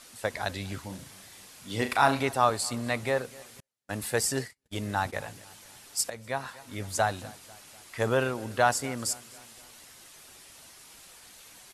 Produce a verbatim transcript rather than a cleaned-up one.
ፈቃድ ይሁን ይህ ቃል ጌታው ሲነገር መንፈስህ ይናገረን ጸጋ ይብዛልን ክብር ውዳሴ